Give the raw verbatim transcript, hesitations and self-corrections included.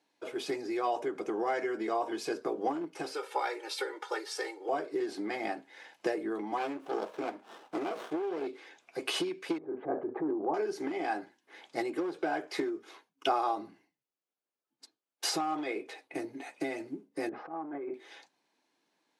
For saying the author, but the writer, the author says, but one testified in a certain place saying, what is man that you're mindful of him? And that's really a key piece of chapter two. What is man? And he goes back to um, Psalm eight, and, and, and Psalm eight